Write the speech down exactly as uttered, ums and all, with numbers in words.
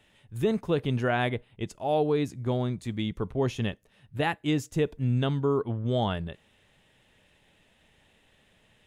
Then click and drag. It's always going to be proportionate. That is tip number one.